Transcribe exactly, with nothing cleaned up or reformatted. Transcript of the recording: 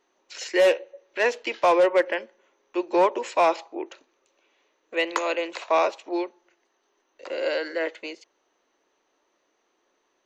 Press the power button to go to fast boot. When you are in fast boot, uh, let me see.